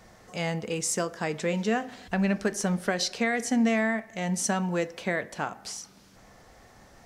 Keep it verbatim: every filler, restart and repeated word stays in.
and a silk hydrangea. I'm going to put some fresh carrots in there and some with carrot tops.